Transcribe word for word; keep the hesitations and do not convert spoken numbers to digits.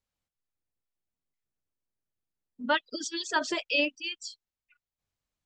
but उसमें सबसे एक चीज,